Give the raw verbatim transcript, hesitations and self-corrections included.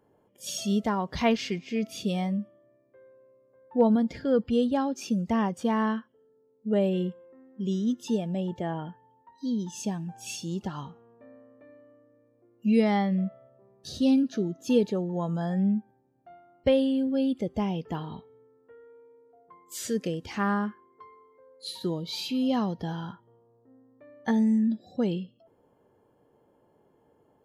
祈祷开始之前，我们特别邀请大家为李姐妹的意向祈祷。愿天主借着我们卑微的代祷，赐给她所需要的恩惠。